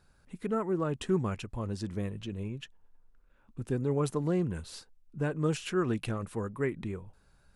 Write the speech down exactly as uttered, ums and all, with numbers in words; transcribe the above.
He could not rely too much upon his advantage in age. But then there was the lameness. That must surely count for a great deal.